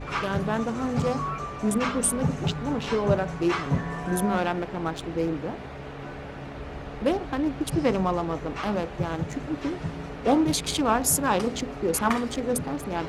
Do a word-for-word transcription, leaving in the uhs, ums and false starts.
Yani ben daha önce yüzme kursuna gitmiştim ama şey olarak değil, hani, yüzme öğrenmek amaçlı değildi. Ve, hani, hiçbir verim alamadım. Evet, yani çünkü on beş kişi var sırayla çık diyor. Sen bana bir şey göstersene, yani